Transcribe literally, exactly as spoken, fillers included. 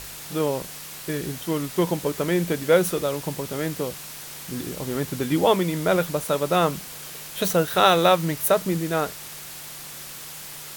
il suo, il suo comportamento è diverso da un comportamento ovviamente degli uomini. Melech basar vadam shesarcha alav mikzat midina,